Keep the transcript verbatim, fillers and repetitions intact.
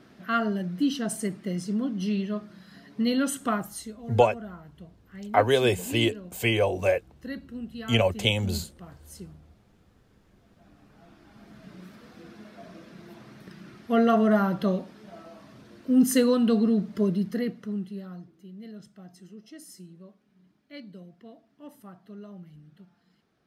al diciassettesimo giro nello spazio ho but lavorato. I really feel, feel that, you know, teams ho lavorato un secondo gruppo di tre punti alti nello spazio successivo e dopo ho fatto l'aumento.